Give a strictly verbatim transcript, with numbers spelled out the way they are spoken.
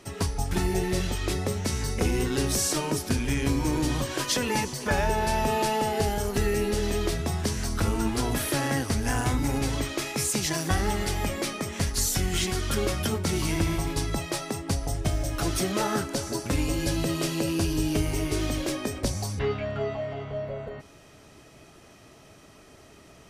Et le sens de l'humour, je l'ai perdu. Comment faire l'amour? Si j'avais su, j'ai tout oublié. Quand tu m'as oublié.